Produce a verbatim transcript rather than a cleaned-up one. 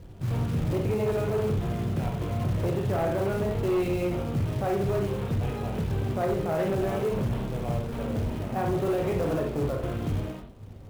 ਇਹ ਕਿੰਨੇ ਕਲਰ ਭਾਜੀ? ਇਹ ਚਾਰ ਕਲਰ ਨੇ ਤੇ ਸਾਈਜ਼ ਭਾਜੀ ਸਾਈਜ਼ ਸਾਰੇ ਮਿਲ ਜਾਣਗੇ ਐਮ ਤੋਂ ਲੈ ਕੇ ਡਬਲ ਐਕਸਲ तक।